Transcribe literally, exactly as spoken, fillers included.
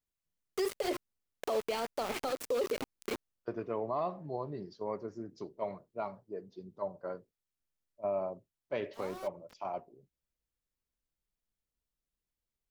就是头不要动，然后搓眼睛。对对对，我们要模拟说就是主动让眼睛动跟呃被推动的差别。